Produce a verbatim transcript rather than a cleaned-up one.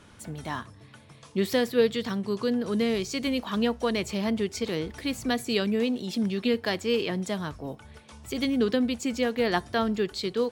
했습니다. 뉴사우스웨일주 당국은 오늘 시드니 광역권의 제한 조치를 크리스마스 연휴인 이십육 일까지 연장하고 시드니 노던비치 지역의 락다운 조치도